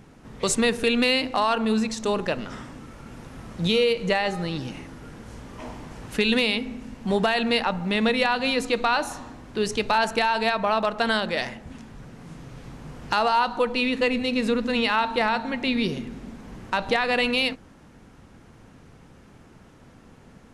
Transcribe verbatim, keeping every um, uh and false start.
उसमें फ़िल्में और म्यूज़िक स्टोर करना ये जायज़ नहीं है। फ़िल्में मोबाइल में अब मेमोरी आ गई इसके पास, तो इसके पास क्या आ गया, बड़ा बर्तन आ गया है। अब आपको टीवी ख़रीदने की ज़रूरत नहीं है, आपके हाथ में टीवी है। आप क्या करेंगे,